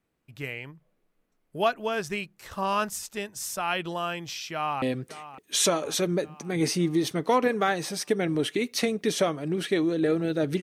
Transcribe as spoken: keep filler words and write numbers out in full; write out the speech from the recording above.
game. What was the constant sideline shot? Øhm, så så man, man kan sige, hvis man går den vej, så skal man måske ikke tænke det som, at nu skal jeg ud og lave noget, der er vildt